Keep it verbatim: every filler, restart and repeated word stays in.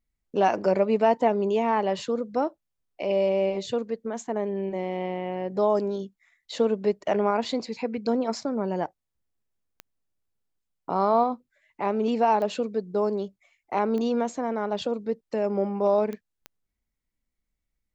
لا، جربي بقى تعمليها على شوربة. آه شوربة مثلا، آه ضاني. شوربة، انا معرفش انت بتحبي الضاني اصلا ولا لا. اه، اعمليه بقى على شوربة ضاني. اعمليه مثلا على شوربة ممبار.